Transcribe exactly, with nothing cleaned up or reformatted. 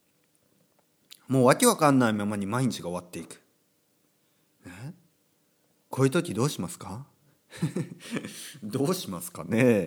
もうわけわかんないままに毎日が終わっていく。えこういう時どうしますかどうしますかね。